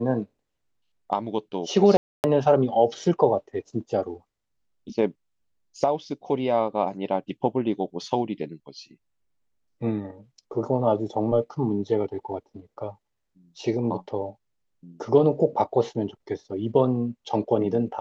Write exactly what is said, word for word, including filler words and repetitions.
는 아무것도 시골에 있는 사람이 없을 것 같아, 진짜로. 이제 사우스 코리아가 아니라 리퍼블릭 오브 서울이 되는 거지. 음, 그건 아주 정말 큰 문제가 될 것 같으니까 음. 지금부터 어. 음. 그거는 꼭 바꿨으면 좋겠어. 이번 정권이든